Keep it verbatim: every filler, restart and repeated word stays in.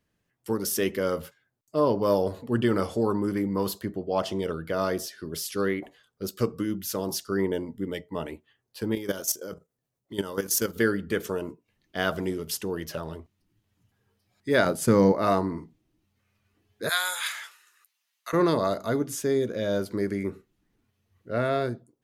for the sake of, oh, well, we're doing a horror movie. Most people watching it are guys who are straight. Let's put boobs on screen and we make money. To me, that's, a, you know, it's a very different avenue of storytelling. Yeah. So, um, uh, I don't know. I, I would say it as maybe, uh,